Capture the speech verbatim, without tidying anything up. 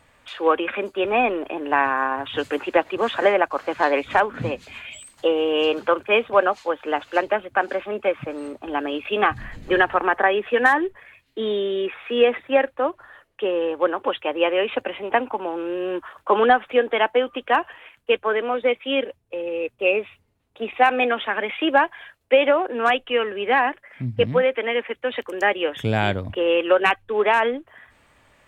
su origen tiene en, en la... Su principio activo sale de la corteza del sauce. Eh, entonces, bueno, pues las plantas están presentes en, en la medicina de una forma tradicional y sí es cierto que, bueno, pues que a día de hoy se presentan como, un, como una opción terapéutica que podemos decir eh, que es quizá menos agresiva, pero no hay que olvidar uh-huh. que puede tener efectos secundarios. Claro. Que lo natural